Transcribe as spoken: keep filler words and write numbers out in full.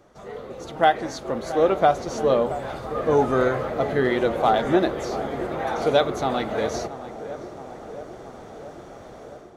It's to practice from slow to fast to slow over a period of five minutes. So that would sound like this.